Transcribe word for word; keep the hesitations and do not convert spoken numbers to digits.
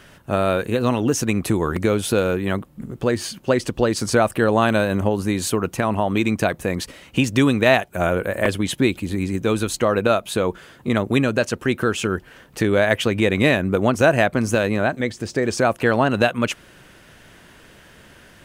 Uh, he goes on a listening tour. He goes, uh, you know, place place to place in South Carolina and holds these sort of town hall meeting type things. He's doing that uh, as we speak. He's, he's, those have started up. So, you know, we know that's a precursor to uh, actually getting in. But once that happens, uh, you know, that makes the state of South Carolina that much